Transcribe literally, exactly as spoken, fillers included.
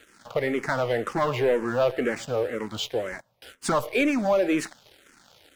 put any kind of enclosure over your air conditioner, it'll destroy it. So if any one of these